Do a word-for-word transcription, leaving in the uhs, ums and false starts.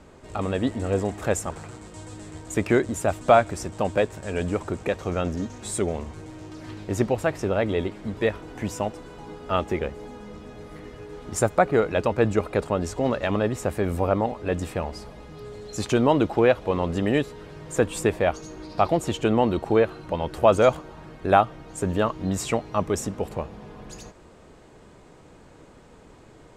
À mon avis, une raison très simple. C'est qu'ils ne savent pas que cette tempête, elle ne dure que quatre-vingt-dix secondes. Et c'est pour ça que cette règle, elle est hyper puissante à intégrer. Ils ne savent pas que la tempête dure quatre-vingt-dix secondes et à mon avis, ça fait vraiment la différence. Si je te demande de courir pendant dix minutes, ça tu sais faire. Par contre, si je te demande de courir pendant trois heures, là, ça devient mission impossible pour toi.